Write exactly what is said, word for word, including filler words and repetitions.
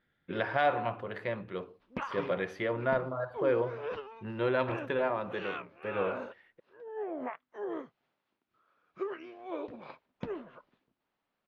Las armas, por ejemplo, si aparecía un arma del juego, no la mostraban, pero, pero